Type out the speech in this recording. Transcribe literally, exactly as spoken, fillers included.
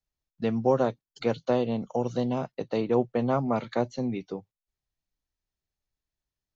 Denborak gertaeren ordena eta iraupena markatzen ditu.